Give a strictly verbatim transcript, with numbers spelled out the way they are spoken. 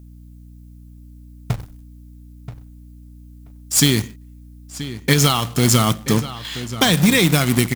Sì, sì, esatto, esatto. esatto, esatto. Beh, direi Davide che